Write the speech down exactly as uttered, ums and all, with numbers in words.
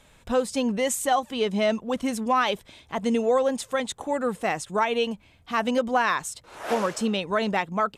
posting this selfie of him with his wife at the New Orleans French Quarter Fest, writing, "Having a blast." Former teammate running back Mark